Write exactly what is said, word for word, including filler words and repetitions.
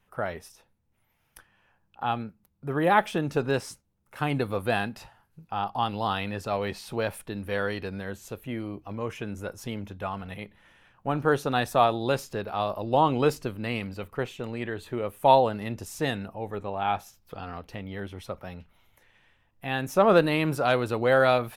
Christ. Um, the reaction to this kind of event uh, online is always swift and varied, and there's a few emotions that seem to dominate. One person I saw listed a, a long list of names of Christian leaders who have fallen into sin over the last, I don't know, ten years or something. And some of the names I was aware of,